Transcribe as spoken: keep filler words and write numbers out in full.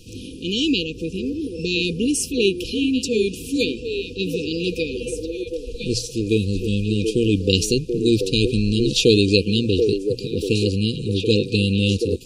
And I made up with him by a blissfully cane-toed freak of Vanilla Ghost. This has been has been really truly busted. We've taken, I'm not sure the exact numbers, but a couple of thousand out, and we've got it down now to the